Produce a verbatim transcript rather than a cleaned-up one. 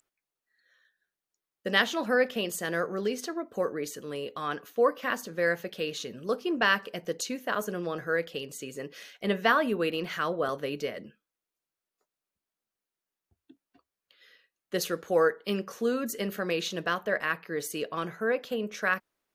The National Hurricane Center released a report recently on forecast verification, looking back at the two thousand one hurricane season and evaluating how well they did. This report includes information about their accuracy on hurricane track